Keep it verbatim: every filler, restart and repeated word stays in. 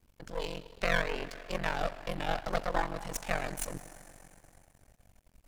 buried in a in a like along with his parents and